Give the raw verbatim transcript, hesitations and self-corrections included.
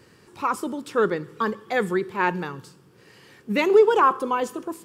possible turbine on every pad mount. Then we would optimize the performance